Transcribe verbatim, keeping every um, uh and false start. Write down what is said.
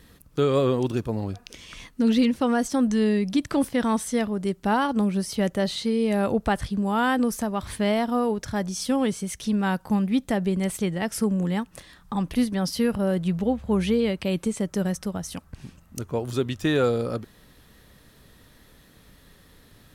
euh, Audrey, pardon, oui. Donc, j'ai une formation de guide conférencière au départ. Donc, je suis attachée euh, au patrimoine, au savoir-faire, aux traditions. Et c'est ce qui m'a conduite à Bénesse-les-Dax, au Moulin. En plus, bien sûr, euh, du beau projet euh, qu'a été cette restauration. D'accord. Vous habitez euh, à